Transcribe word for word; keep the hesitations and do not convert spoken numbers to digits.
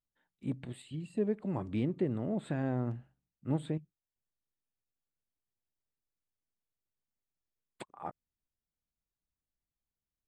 Y pues sí se ve como ambiente, ¿no? O sea, no sé. Ah,